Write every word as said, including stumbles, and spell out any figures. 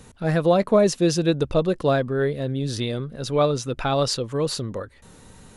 I have likewise visited the public library and museum, as well as the Palace of Rosenborg.